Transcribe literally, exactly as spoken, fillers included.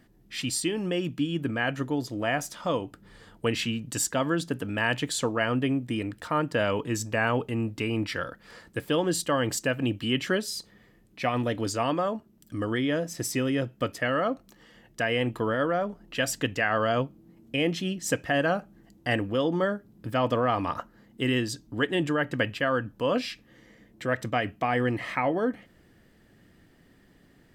She soon may be the Madrigal's last hope when she discovers that the magic surrounding the Encanto is now in danger. The film is starring Stephanie Beatriz, John Leguizamo, Maria Cecilia Botero, Diane Guerrero, Jessica Darrow, Angie Cepeda, and Wilmer Valderrama. It is written and directed by Jared Bush, directed by Byron Howard,